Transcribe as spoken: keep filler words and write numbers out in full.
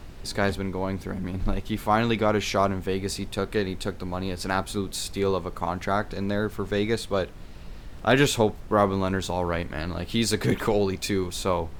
this guy's been going through. I mean, like, he finally got his shot in Vegas. He took it. He took the money. It's an absolute steal of a contract in there for Vegas. But I just hope Robin Lehner's all right, man. Like, he's a good goalie, too. So